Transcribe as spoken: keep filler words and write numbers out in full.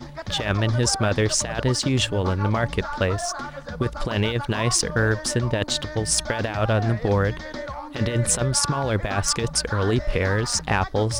Jem and his mother sat as usual in the marketplace, with plenty of nice herbs and vegetables spread out on the board, and in some smaller baskets early pears, apples,